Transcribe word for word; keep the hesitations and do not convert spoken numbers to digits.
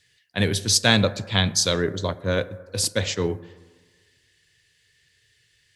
And it was for Stand Up to Cancer. It was like a, a special